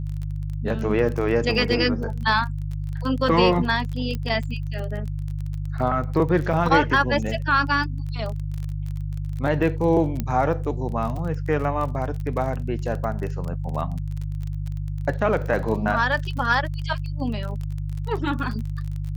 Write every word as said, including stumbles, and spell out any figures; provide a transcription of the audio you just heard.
या तो या तो या हम्म, तो जगह मुझे भी जगह बता। घूमना, उनको तो देखना कि ये कैसे चल रहा है। हाँ, तो फिर कहाँ गई और थी आप घूमने? वैसे कहाँ कहाँ घूमे हो? मैं देखो, भारत तो घुमा हूँ, इसके अलावा भारत के बाहर भी चार पांच देशों में घुमा हूँ। अच्छा लगता है घूमना। भारत के बाहर भी जाके घूमे हो?